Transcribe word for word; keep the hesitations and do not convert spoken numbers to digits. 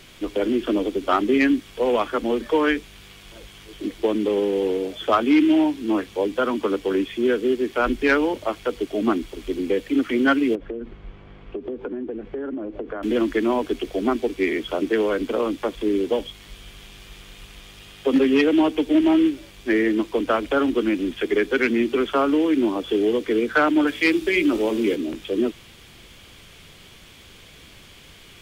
los permisos nosotros también, todos bajamos del C O E, y cuando salimos nos escoltaron con la policía desde Santiago hasta Tucumán, porque el destino final iba a ser supuestamente la Serma, después cambiaron que no, que Tucumán, porque Santiago ha entrado en fase dos. Cuando llegamos a Tucumán, eh, nos contactaron con el secretario del ministro de Salud y nos aseguró que dejábamos a la gente y nos volvíamos. El señor